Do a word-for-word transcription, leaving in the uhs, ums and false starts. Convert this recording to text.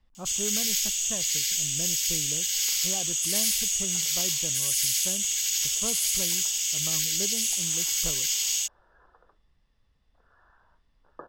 After many successes and many failures, he had at length attained by generous consent the first place among living English poets.